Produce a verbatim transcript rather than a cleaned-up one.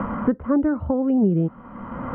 The tender Holy Meeting